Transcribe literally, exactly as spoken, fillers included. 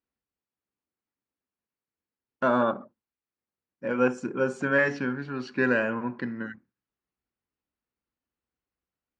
اه بس بس ماشي، مفيش مشكلة يعني، ممكن.